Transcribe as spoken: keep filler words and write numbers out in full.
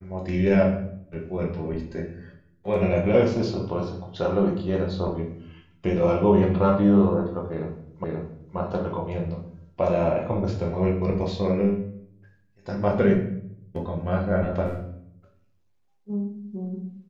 motivar el cuerpo, ¿viste? Bueno, la clave es eso, puedes escuchar lo que quieras, obvio, pero algo bien rápido es lo que, bueno, más te recomiendo. Para, es como que se te mueve el cuerpo solo, estás más pre con más ganas para... Ujú.